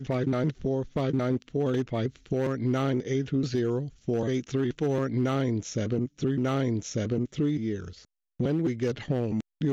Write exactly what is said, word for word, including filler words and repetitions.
five nine four five nine four eight five four nine eight two zero four eight three four nine seven three nine seven three years. When we get home,